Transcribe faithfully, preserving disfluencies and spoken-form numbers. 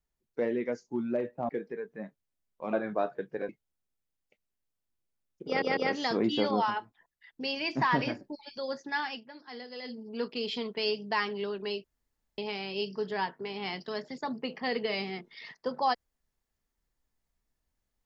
पहले का school life था करते रहते हैं और बारे में बात करते रहते यार हैं, तो यार बस वही लकी सब हो हो आप। मेरे सारे रहा स्कूल दोस्त ना एकदम अलग अलग लोकेशन पे, एक बैंगलोर में है, एक गुजरात में है, तो ऐसे सब बिखर गए हैं। तो